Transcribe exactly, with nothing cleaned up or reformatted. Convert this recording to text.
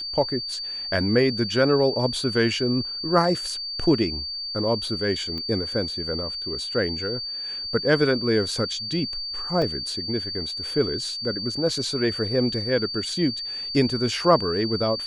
checked pockets and made the general observation, "Rife's pudding," an observation inoffensive enough to a stranger, but evidently of such deep private significance to Phyllis that it was necessary for him to head a pursuit into the shrubbery without